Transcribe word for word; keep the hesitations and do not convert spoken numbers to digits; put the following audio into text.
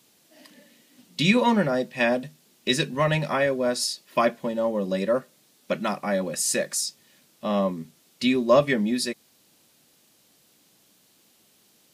Do you own an iPad? Is it running i O S five point oh or later, but not i O S six? Um, do you love your music?